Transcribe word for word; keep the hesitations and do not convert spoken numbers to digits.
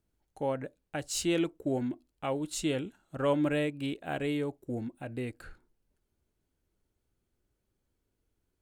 kod achiel kuom auchiel romre gi ariyo kuom adek.